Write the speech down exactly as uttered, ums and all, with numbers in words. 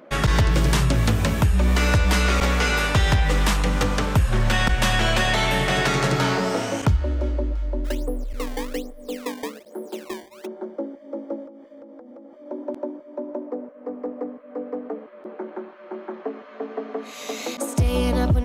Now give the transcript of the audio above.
Staying up when